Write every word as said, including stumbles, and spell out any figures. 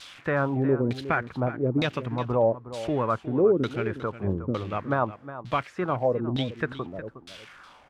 inte är ju någon expert, men jag vet att de har bra forwardsinor för att kunna lyfta upp mm. Men backsidan har de lite tunnare.